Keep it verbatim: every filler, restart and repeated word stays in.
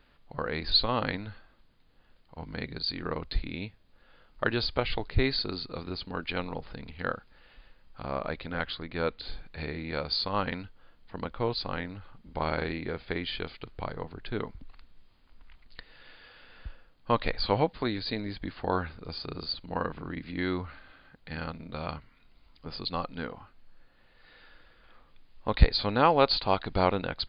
or a sine omega zero t are just special cases of this more general thing here. Uh, I can actually get a uh, sine from a cosine by a phase shift of pi over two. Okay, so hopefully you've seen these before. This is more of a review, and uh, this is not new. Okay, so now let's talk about an exponential.